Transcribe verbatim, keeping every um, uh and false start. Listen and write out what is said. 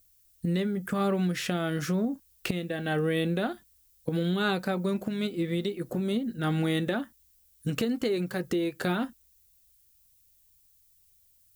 n'emitwaro mushanju kenda na rwenda omu mwaka gw'enkumi ibiri ikumi na mwenda nk'enteekateeka